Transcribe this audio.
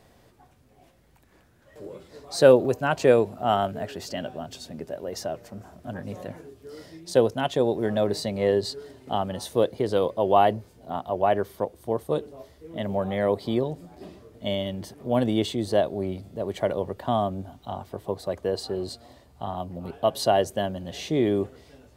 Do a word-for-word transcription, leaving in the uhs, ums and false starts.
So with Nacho, um, actually stand up, Nacho, so I can get that lace out from underneath there. So with Nacho, what we were noticing is um, in his foot, he has a, a wide, uh, a wider forefoot and a more narrow heel. And one of the issues that we that we try to overcome uh, for folks like this is um, when we upsize them in the shoe,